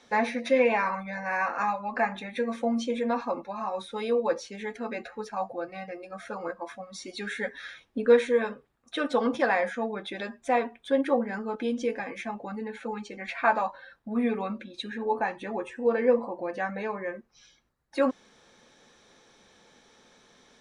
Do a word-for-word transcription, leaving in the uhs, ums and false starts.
来是这样，原来啊，我感觉这个风气真的很不好，所以我其实特别吐槽国内的那个氛围和风气，就是一个是就总体来说，我觉得在尊重人和边界感上，国内的氛围简直差到无与伦比。就是我感觉我去过的任何国家，没有人就